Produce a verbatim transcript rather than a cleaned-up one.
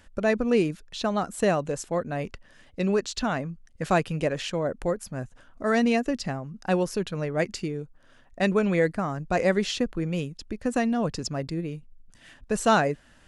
but I believe shall not sail this fortnight, in which time, if I can get ashore at Portsmouth or any other town, I will certainly write to you, and when we are gone, by every ship we meet, because I know it is my duty. Besides,